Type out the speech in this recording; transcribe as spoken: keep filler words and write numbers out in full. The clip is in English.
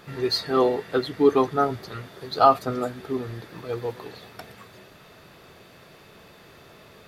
This hill, as Woodall Mountain, is often lampooned by locals.